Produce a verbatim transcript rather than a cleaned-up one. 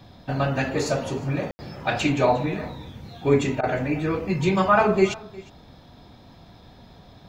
मन धन के सब सुख मिले, अच्छी जॉब मिले, कोई चिंता करने की जरूरत नहीं। जिम हमारा उद्देश्य